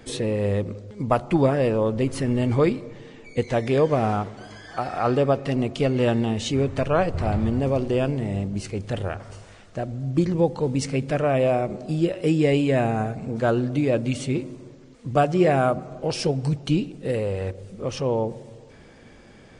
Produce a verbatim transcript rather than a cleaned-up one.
Ze batua edo deitzen den hoi, eta geho ba, alde baten ekialdean xibeotarra eta mendebaldean e, bizkaitarra. Eta Bilboko bizkaitarra ia ia, ia galdia dizi, badia oso guti, e, oso